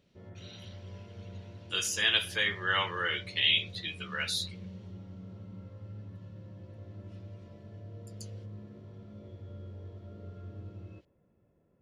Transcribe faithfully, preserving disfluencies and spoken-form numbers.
The Santa Fe Railroad came to the rescue.